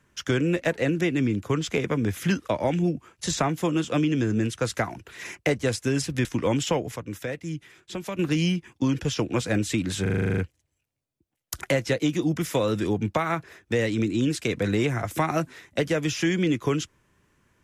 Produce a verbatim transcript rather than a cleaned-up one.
skønnende at anvende mine kundskaber med flid og omhu til samfundets og mine medmenneskers gavn. At jeg stedse ved fuld omsorg for den fattige, som for den rige, uden personers anseelse. At jeg ikke ubeføjet vil åbenbare, hvad jeg i min egenskab af læge har erfaret, at jeg vil søge mine kundskaber